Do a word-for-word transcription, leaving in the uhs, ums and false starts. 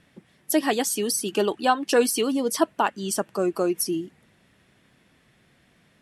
即係一小時嘅錄音最少要七百二十句句子